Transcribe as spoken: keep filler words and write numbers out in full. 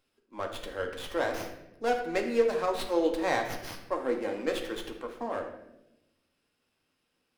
much to her distress, left many of the household tasks for her young mistress to perform.